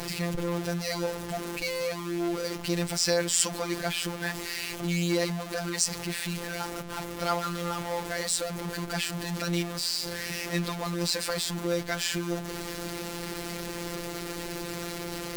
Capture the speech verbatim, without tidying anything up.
Quebrou-da nego porque quieren facer suco de cachu, né? E aí muitas vezes que fica travando na boca, isso é porque o cachu tem taninos. Então quando você faz suco de cachu,